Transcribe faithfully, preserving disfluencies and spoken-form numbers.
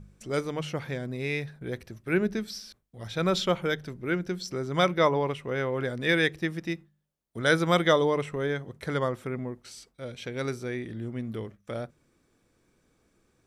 لازم اشرح يعني ايه reactive primitives، وعشان اشرح reactive primitives لازم ارجع لورا شويه واقول يعني ايه reactivity، ولازم ارجع لورا شويه واتكلم عن الفريم وركس شغاله ازاي اليومين دول. ف